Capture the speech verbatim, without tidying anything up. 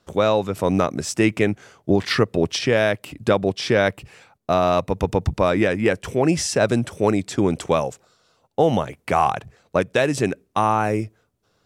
twelve, if I'm not mistaken. We'll triple check, double check. Uh, bu- bu- bu- bu- bu- yeah, yeah, twenty-seven, twenty-two, and twelve. Oh my God. Like, that is an eye